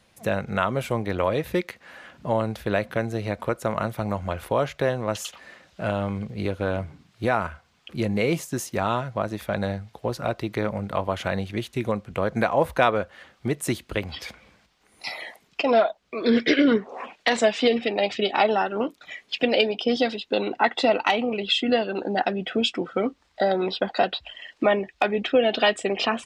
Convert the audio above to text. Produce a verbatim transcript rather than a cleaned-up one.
Der Name schon geläufig und vielleicht können Sie sich ja kurz am Anfang nochmal vorstellen, was ähm, Ihre, ja, Ihr nächstes Jahr quasi für eine großartige und auch wahrscheinlich wichtige und bedeutende Aufgabe mit sich bringt. Genau. Erstmal vielen, vielen Dank für die Einladung. Ich bin Amy Kirchhoff, ich bin aktuell eigentlich Schülerin in der Abiturstufe. Ähm, ich mache gerade mein Abitur in der dreizehnten Klasse